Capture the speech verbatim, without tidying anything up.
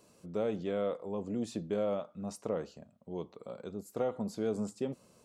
Да, я ловлю себя на страхе. Вот. Этот страх, он связан с тем,